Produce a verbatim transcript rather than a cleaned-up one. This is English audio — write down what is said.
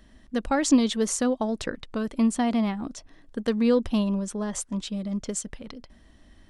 The parsonage was so altered, both inside and out, that the real pain was less than she had anticipated.